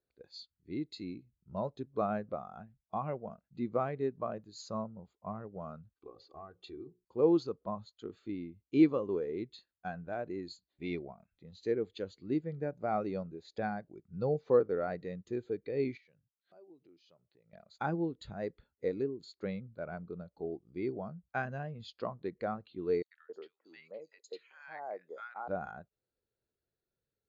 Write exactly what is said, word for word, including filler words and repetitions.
this. Vt multiplied by R one divided by the sum of R one plus R two, close apostrophe, evaluate, and that is V one. Instead of just leaving that value on the stack with no further identification, I will do something else. I will type a little string that I'm gonna call V one, and I instruct the calculator to make a tag that